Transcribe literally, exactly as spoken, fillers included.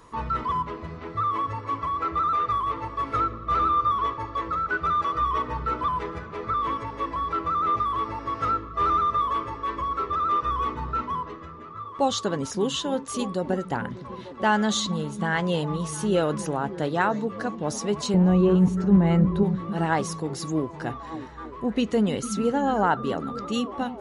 Poštovani slušaoci, dobar dan. Današnje izdanje emisije Od zlata jabuka posvećeno je instrumentu rajskog zvuka. U pitanju je svirala labijalnog tipa